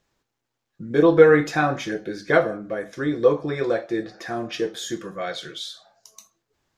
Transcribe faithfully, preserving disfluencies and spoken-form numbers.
Middlebury Township is governed by three locally elected Township Supervisors.